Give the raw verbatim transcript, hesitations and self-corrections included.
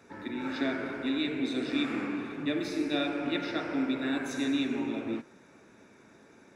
križa je lijepo za život. Ja mislim da ljepša kombinacija nije mogla biti.